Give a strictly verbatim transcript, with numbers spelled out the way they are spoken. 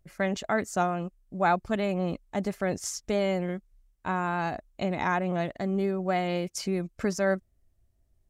French art song while putting a different spin uh, and adding a, a new way to preserve